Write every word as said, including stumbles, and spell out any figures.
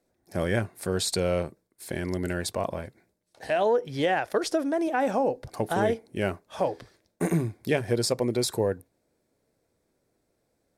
Hell yeah. First uh, fan luminary spotlight. Hell yeah. First of many, I hope. Hopefully, I yeah. hope. Yeah, hit us up on the Discord.